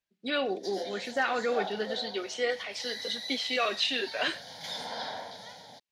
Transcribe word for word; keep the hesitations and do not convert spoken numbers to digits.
因为我我我是在澳洲，我觉得就是有些还是就是必须要去的。